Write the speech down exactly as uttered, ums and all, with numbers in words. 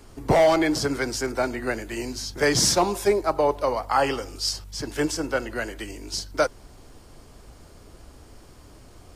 born in Saint Vincent and the Grenadines, there is something about our islands, Saint Vincent and the Grenadines, that